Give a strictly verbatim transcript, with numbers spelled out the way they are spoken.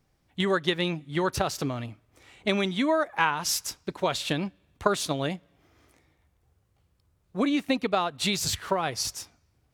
You are giving your testimony. And when you are asked the question, personally, what do you think about Jesus Christ?